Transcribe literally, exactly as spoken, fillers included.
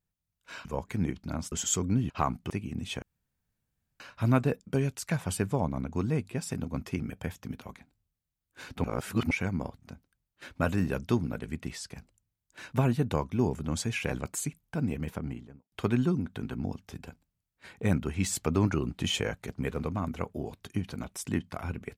Vaken ut när han såg nyhamplig in i köket. Han hade börjat skaffa sig vanan att gå och lägga sig någon timme på eftermiddagen. De var fruktiga maten. Maria donade vid disken. Varje dag lovade hon sig själv att sitta ner med familjen och ta det lugnt under måltiden. Ändå hispade hon runt i köket medan de andra åt utan att sluta arbeta.